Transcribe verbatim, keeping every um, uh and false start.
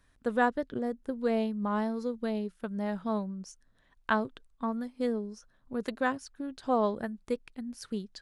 The rabbit led the way miles away from their homes, out on the hills where the grass grew tall and thick and sweet.